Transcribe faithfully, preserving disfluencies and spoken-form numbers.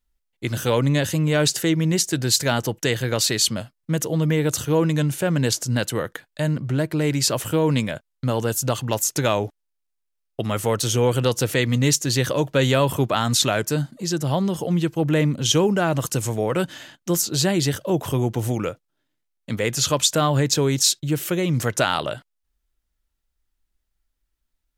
In Groningen gingen juist feministen de straat op tegen racisme, met onder meer het Groningen Feminist Network en Black Ladies of Groningen, meldde het dagblad Trouw. Om ervoor te zorgen dat de feministen zich ook bij jouw groep aansluiten, is het handig om je probleem zodanig te verwoorden dat zij zich ook geroepen voelen. In wetenschapstaal heet zoiets je frame vertalen.